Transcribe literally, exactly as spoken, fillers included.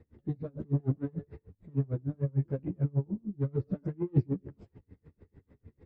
આપણે બધાને કરી વ્યવસ્થા કરીએ છીએ